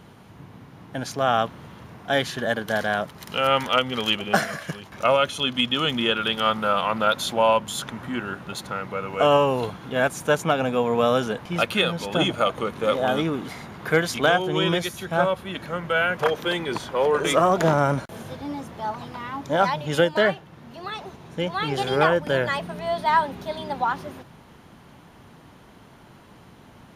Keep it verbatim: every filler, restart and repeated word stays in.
and a slob. I should edit that out. Um, I'm gonna leave it in. Actually, I'll actually be doing the editing on uh, on that slob's computer this time. By the way. Oh, yeah, that's that's not gonna go over well, is it? He's I can't believe how quick that yeah, went. He was, Curtis you left and he missed. You go away to get your huh? coffee. You come back. The whole thing is already. It's all gone. Is it in his belly now? Yeah, Daddy, he's right there. Mind, you mind? See, you mind he's getting right that there. Knife of yours out and killing the wasps?